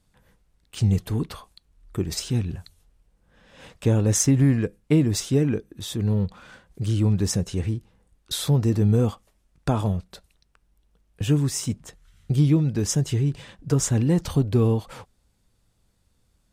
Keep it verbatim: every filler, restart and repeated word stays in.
qui n'est autre que le ciel. Car la cellule et le ciel, selon Guillaume de Saint-Thierry, sont des demeures parentes. Je vous cite Guillaume de Saint-Thierry dans sa lettre d'or